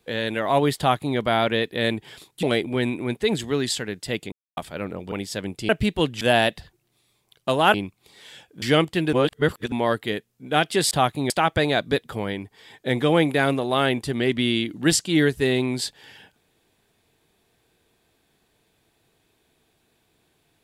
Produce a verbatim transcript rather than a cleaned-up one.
and are always talking about it. And when when things really started taking off, I don't know, twenty seventeen, a lot of people that a lot of jumped into the market, not just talking, stopping at Bitcoin and going down the line to maybe riskier things.